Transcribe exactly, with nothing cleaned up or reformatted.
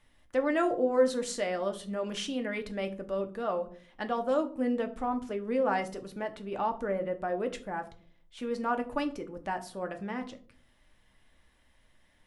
There were no oars or sails, no machinery to make the boat go, and although Glinda promptly realized it was meant to be operated by witchcraft, she was not acquainted with that sort of magic.